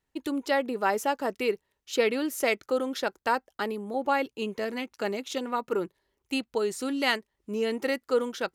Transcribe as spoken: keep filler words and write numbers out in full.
तुमी तुमच्या डिव्हाइसा खातीर शॅड्यूल सेट करूंक शकतात आनी मोबायल इंटरनेट कनेक्शन वापरून ती पयसुल्ल्यान नियंत्रीत करूंक शकतात.